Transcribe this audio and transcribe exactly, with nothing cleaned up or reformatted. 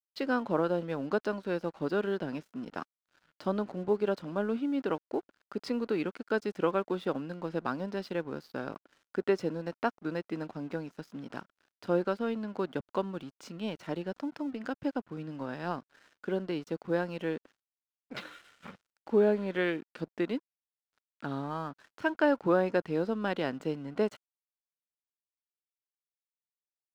시간 걸어 다니며 온갖 장소에서 거절을 당했습니다. 저는 공복이라 정말로 힘이 들었고 그 친구도 이렇게까지 들어갈 곳이 없는 것에 망연자실해 보였어요. 그때 제 눈에 딱 눈에 띄는 광경이 있었습니다. 저희가 서 있는 곳 옆 건물 이 층에 자리가 텅텅 빈 카페가 보이는 거예요. 그런데 이제 고양이를 고양이를 곁들인 아, 창가에 고양이가 대여섯 마리 앉아 있는데